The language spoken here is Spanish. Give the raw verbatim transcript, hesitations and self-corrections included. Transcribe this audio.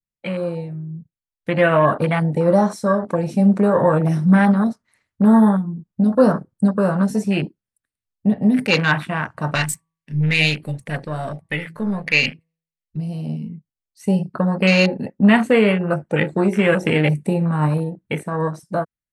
Eh, pero el antebrazo, por ejemplo, o las manos, no, no puedo, no puedo. No sé si, no, no es que no haya capaz médicos tatuados, pero es como que me, sí, como que nacen los prejuicios y el estigma y esa voz.